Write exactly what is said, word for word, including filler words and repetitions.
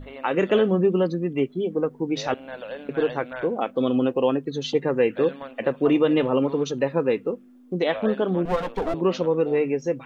আগের কালের لأن মুভিগুলো যদি দেখি, এগুলো খুবই لأن العلم ভিতরে থাকতো, علمان. আর তোমার মনে করো অনেক কিছু শেখা যাইতো, علم একটা تفهم পরিবার নিয়ে به ভালো মতো النفوس. বসে দেখা যাইতো। কিন্তু এখনকার وعلم মুভি অনেকটা উগ্র يفهم به স্বভাবের হয়ে العقول. গেছে।